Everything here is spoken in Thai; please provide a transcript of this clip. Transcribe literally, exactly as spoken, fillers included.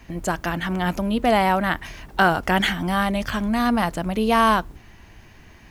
จากการทำงานตรงนี้ไปแล้วน่ะเอ่อการหางานในครั้งหน้ามันอาจจะไม่ได้ยาก